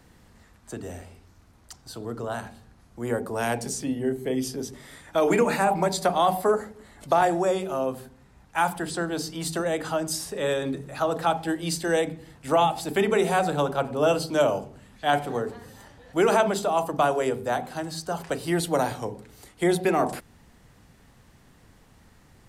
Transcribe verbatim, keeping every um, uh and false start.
today. So we're glad. We are glad to see your faces. Uh, we don't have much to offer by way of after-service Easter egg hunts and helicopter Easter egg drops. If anybody has a helicopter, let us know afterward. We don't have much to offer by way of that kind of stuff, but here's what I hope. Here's been our